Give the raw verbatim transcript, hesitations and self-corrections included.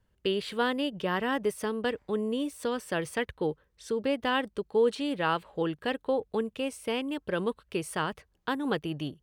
पेशवा ने ग्यारह दिसंबर उन्नीस सौ सड़सठ को सूबेदार तुकोजी राव होल्कर को उनके सैन्य प्रमुख के साथ अनुमति दी।